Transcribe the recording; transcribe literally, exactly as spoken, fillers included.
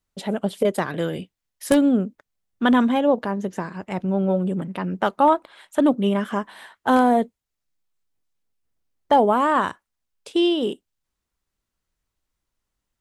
ใช้แบบออสเตรเลียจ๋าเลย ซึ่งมันทำให้ระบบการศึกษาแอบงงๆอยู่เหมือนกัน แต่ก็สนุกดีนะคะ เอ่อ แต่ว่าที่